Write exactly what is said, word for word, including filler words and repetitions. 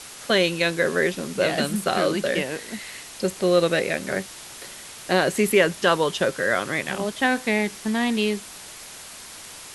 playing younger versions of yes, themselves. Really cute. Just a little bit younger. Uh, Cece has double choker on right now. Double choker. It's the nineties.